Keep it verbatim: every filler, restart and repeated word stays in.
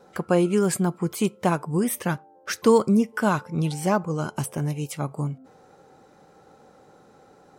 появилась на пути так быстро, что никак нельзя было остановить вагон.